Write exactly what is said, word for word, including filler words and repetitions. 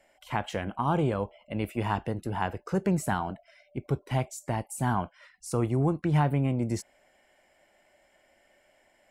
capture an audio, and if you happen to have a clipping sound, it protects that sound. So you won't be having any dis